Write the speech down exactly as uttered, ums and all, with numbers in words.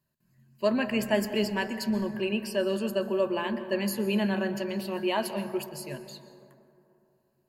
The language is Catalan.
Forma cristalls prismàtics monoclínics sedosos de color blanc, també sovint en arranjaments radials o incrustacions.